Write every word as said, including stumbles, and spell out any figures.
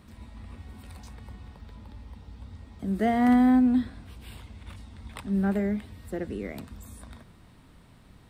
And then another set of earrings.